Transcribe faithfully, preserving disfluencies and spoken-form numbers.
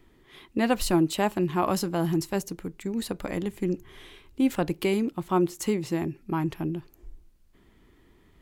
Netop Sean Chaffin har også været hans faste producer på alle film, lige fra The Game og frem til tv-serien Mindhunter.